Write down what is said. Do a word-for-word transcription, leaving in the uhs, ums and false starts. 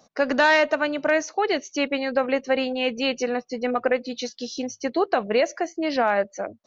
Когда этого не происходит, степень удовлетворения деятельностью демократических институтов резко снижается.